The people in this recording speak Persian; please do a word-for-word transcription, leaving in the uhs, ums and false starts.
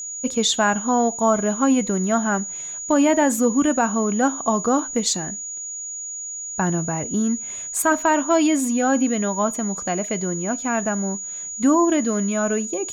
کشورها و قاره‌های دنیا هم باید از ظهور بهاءالله آگاه بشن. بنابراین سفرهای زیادی به نقاط مختلف دنیا کردم و دور دنیا رو یک